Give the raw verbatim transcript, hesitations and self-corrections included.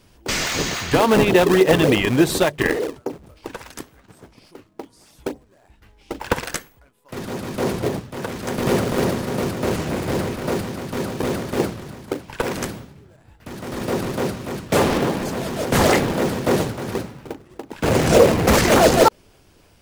Dominate every enemy in this sector.